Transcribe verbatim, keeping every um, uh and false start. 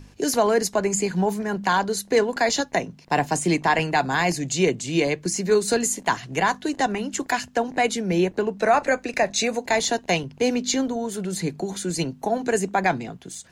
E os valores podem ser movimentados pelo Caixa Tem. Para facilitar ainda mais o dia a dia, é possível solicitar gratuitamente o cartão Pé de Meia pelo próprio aplicativo Caixa Tem, permitindo o uso dos recursos em compras e pagamentos.